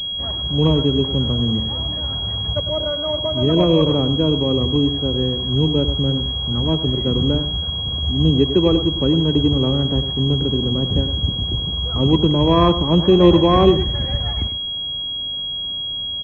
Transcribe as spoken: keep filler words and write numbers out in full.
மூணாவது ரிலீஸ் பண்ணிட்டாங்க. ஏழாவது ஓவரோட அஞ்சாவது பால் அபுதிச்சாரு. நியூ பேட்ஸ்மேன் நவாஸ் வந்திருக்காரு உள்ள. இன்னும் எட்டு பாலுக்கு பதிமூணு அடிக்கணும் லெவன் அட்டாக் வின் பண்ணுறதுக்கு இந்த மேட்சை. அவுட்டு நவாஸ். ஆன் சைடில் ஒரு பால்.